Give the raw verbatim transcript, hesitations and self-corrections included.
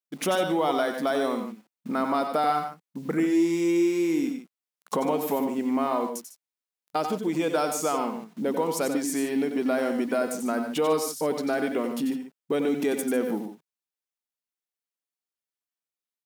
You try do her like lion. Na matter breathe come out from him mouth. As people hear that sound, they come sabi say no be lion be that, na just ordinary donkey wey no get level.